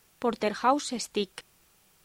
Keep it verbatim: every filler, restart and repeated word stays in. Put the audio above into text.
Porterhouse Stick.